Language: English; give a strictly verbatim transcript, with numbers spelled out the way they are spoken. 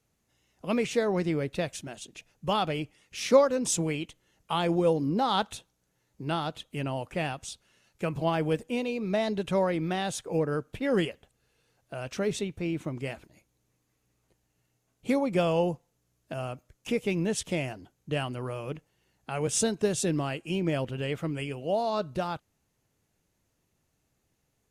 Let me share with you a text message. Bobby, short and sweet, I will not, not in all caps, comply with any mandatory mask order, period. Uh, Tracy P. from Gaffney. Here we go, uh, kicking this can down the road. I was sent this in my email today from the law dot